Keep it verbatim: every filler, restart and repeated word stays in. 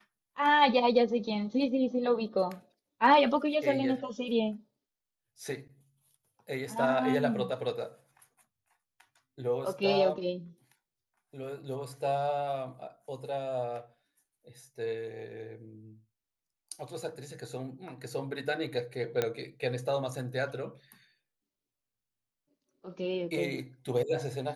Ah, ya, ya sé quién. Sí, sí, sí lo ubico. Ay, ¿a poco ya sale en Ella, esta serie? sí, ella está, ella es la Ah, prota prota. Luego ok, ok. está, luego, luego está ah, otra, este, mm, otras actrices que son, mm, que son británicas, que, pero que, que han estado más en teatro. Ok, ok. Y tú ves las escenas